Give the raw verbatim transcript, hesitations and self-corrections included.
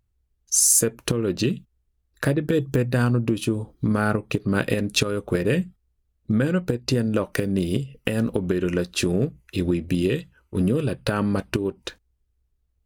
Septology kadi bed pe dano ducu maro kit ma en coyo kwede, meno pe tyen lokke ni en obedo lacung i wi biye onyo latam matut.